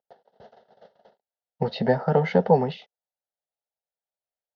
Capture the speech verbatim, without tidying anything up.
У тебя хорошая помощь.